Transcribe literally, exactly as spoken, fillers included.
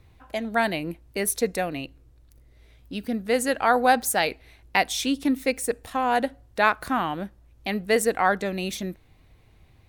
and running is to donate. You can visit our website at she can fix it pod dot com and visit our donation.